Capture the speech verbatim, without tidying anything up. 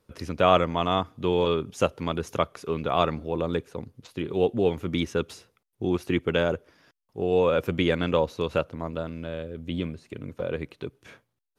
liksom till armarna, då sätter man det strax under armhålan liksom, stry- ovanför biceps och stryper där. Och för benen då så sätter man den eh, vid ljumsken ungefär högt upp.